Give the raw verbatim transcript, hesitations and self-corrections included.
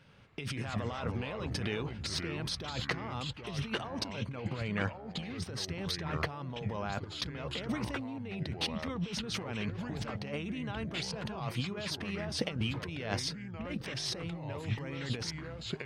If you have a lot of mailing to do, Stamps dot com is the ultimate no-brainer. Use the Stamps dot com mobile app to mail everything you need to keep your business running with up to eighty-nine percent off U S P S and U P S. Make the same no-brainer decision.